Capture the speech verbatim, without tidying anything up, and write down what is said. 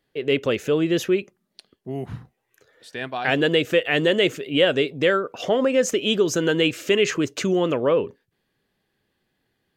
They play Philly this week. Ooh. Stand by. And then they fit. And then they, yeah, they they're home against the Eagles, and then they finish with two on the road.